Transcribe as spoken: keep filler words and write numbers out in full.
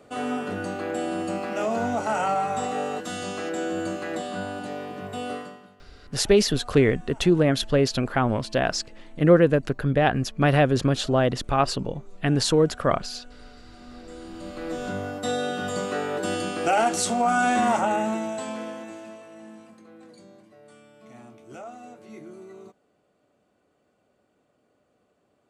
The space was cleared, the two lamps placed on Cromwell's desk, in order that the combatants might have as much light as possible, and the swords crossed. That's why I can't love you.